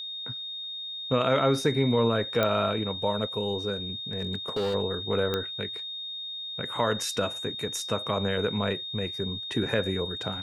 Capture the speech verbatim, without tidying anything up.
Well, I, I was thinking more like uh, you know, barnacles and and coral or whatever, like like hard stuff that gets stuck on there that might make them too heavy over time.